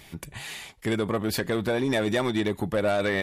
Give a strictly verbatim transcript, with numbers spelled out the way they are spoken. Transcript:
Credo proprio sia caduta la linea, vediamo di recuperare